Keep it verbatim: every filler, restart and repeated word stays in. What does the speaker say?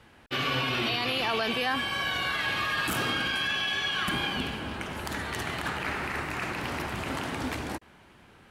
Annie, Olympia.